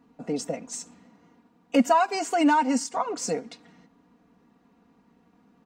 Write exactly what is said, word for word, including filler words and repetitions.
these things. It's obviously not his strong suit.